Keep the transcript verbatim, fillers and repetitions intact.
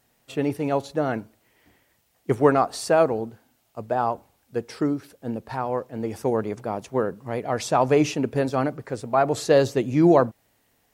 anything else done if we're not settled about the truth and the power and the authority of God's Word, right? Our salvation depends on it because the Bible says that you are